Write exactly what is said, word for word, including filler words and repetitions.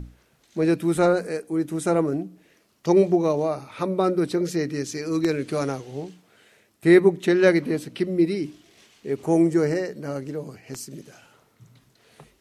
먼저 두 사람, 우리 두 사람은 동북아와 한반도 정세에 대해서 의견을 교환하고 대북 전략에 대해서 긴밀히 공조해 나가기로 했습니다.